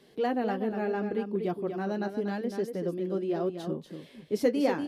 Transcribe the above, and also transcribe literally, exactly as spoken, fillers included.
Clara la Guerra al Hambre, cuya jornada nacional es este domingo día ocho. Ese día